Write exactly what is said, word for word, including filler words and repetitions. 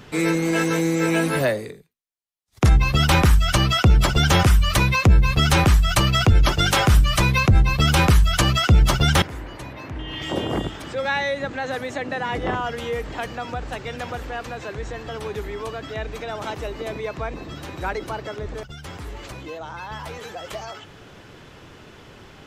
है। So guys, अपना service centre आ गया और ये थर्ड नंबर सेकंड नंबर पे अपना सर्विस सेंटर, वो जो वीवो का केयर दिख रहा है वहाँ चलते हैं। अभी अपन गाड़ी पार्क कर लेते हैं। ये रहा